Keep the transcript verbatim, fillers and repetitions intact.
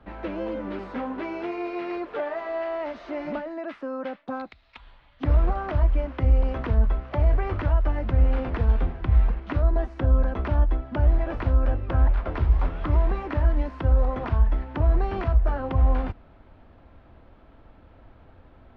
Feeling so refreshing. My little soda pop. You're all I can think of. Every drop I drink up. You're my soda pop. My little soda pop. Cool me down, you're so hot. Pull me up, I won't.